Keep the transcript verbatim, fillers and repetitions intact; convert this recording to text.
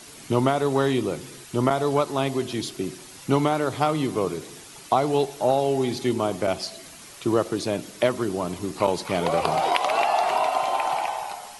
No matter where you live, no matter what language you speak, no matter how you voted, I will always do my best to represent everyone who calls Canada home.